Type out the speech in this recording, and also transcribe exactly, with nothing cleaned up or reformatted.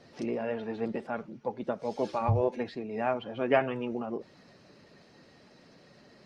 utilidades desde empezar poquito a poco, pago, flexibilidad, o sea, eso ya no hay ninguna duda.